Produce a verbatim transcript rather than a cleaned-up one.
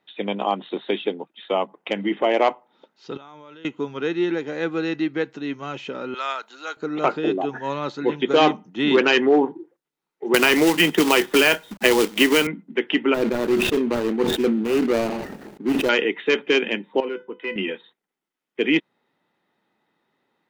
in answer session, Mufti Saab. Can we fire up? Assalamu alaikum. Ready like ever ready battery, mashallah. Jazakallah khair to Maulana Salim Karim. When I moved, when I moved into my flat, I was given the Qibla direction by a Muslim neighbor, which I accepted and followed for ten years. The reason